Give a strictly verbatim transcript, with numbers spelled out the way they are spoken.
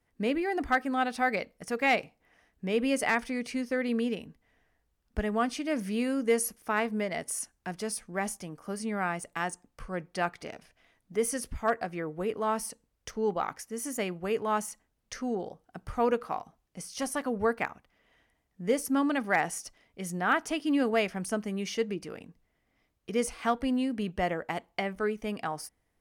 Maybe you're in the parking lot of Target. It's okay. Maybe it's after your two thirty meeting. But I want you to view this five minutes of just resting, closing your eyes as productive. This is part of your weight loss toolbox. This is a weight loss tool, a protocol. It's just like a workout. This moment of rest is not taking you away from something you should be doing. It is helping you be better at everything else.